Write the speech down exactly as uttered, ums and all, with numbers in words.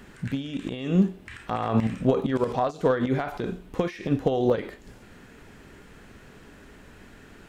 be in um, what your repository, you have to push and pull like